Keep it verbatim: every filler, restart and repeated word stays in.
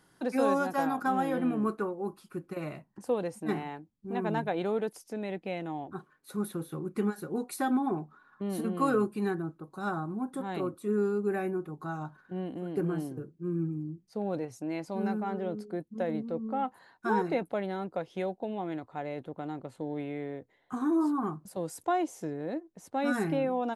そうです、そうです。なんか、う餃子の皮よりもんうん。もっと大きくて、そうですね。ね。なんか、なんかうん。いろいろ包める系の。あ、そうそうそう、売ってます。大きさも、うんすごい大うん。きなのとか、もうちょっとはい。中ぐらいのとか、うんう売ってます。んうん。うん。そうですね。そうんな感じの作っん。うたりとん。か、まあ、あはい。とやっぱりなんかひよこ豆のカレーとかなんかそういう、あそあ、そう、スパイススパイスはい。系をなん